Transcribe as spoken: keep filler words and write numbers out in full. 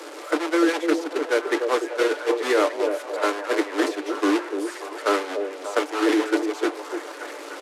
I'm very interested in that because the idea of um, having a research group is um, something really interesting. So